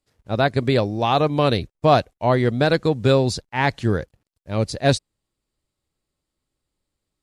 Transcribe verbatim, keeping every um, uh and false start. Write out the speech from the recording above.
Now, that could be a lot of money, but are your medical bills accurate? Now, it's estimated